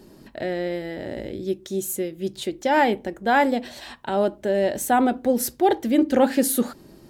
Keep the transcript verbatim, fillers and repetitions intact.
е, якісь відчуття і так далі. А от е, саме полспорт, він трохи сухий.